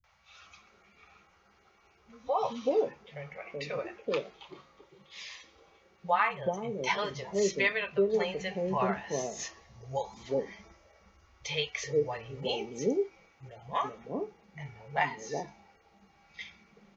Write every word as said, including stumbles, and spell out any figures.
Whoa! Whoa. Turned right to it. Wild, Wild intelligent, intelligent spirit of the plains and forests. Wolf. Wolf. Takes what he needs, no more, and no less.